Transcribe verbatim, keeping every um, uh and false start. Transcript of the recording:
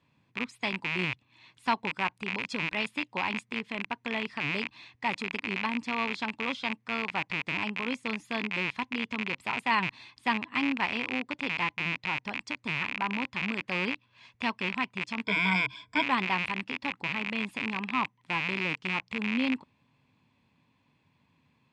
Bruxelles của Bỉ. Sau cuộc gặp, thì Bộ trưởng Brexit của Anh Stephen Barclay khẳng định cả Chủ tịch Ủy ban châu Âu Jean-Claude Juncker và Thủ tướng Anh Boris Johnson đều phát đi thông điệp rõ ràng rằng Anh và e u có thể đạt được một thỏa thuận trước thời hạn ba mươi mốt tháng mười tới. Theo kế hoạch thì trong tuần này, các đoàn đàm phán kỹ thuật của hai bên sẽ nhóm họp và bên lề kỳ họp thường niên của